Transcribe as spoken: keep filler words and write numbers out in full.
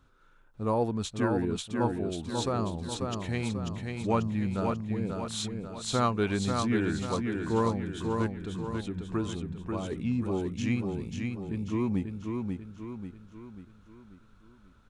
and all the mysterious, muffled sounds which came, one knew not whence, sounded in his ears like the groans of victims imprisoned by evil genii in gloomy.